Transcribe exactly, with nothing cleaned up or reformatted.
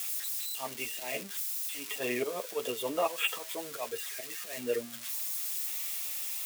Am Design, Interieur oder Sonderausstattung gab es keine Veränderungen.